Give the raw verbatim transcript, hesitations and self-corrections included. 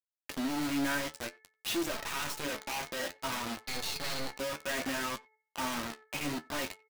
community nights. Like, she's a pastor, a prophet, um, and she's on the book right now. Um, and, like,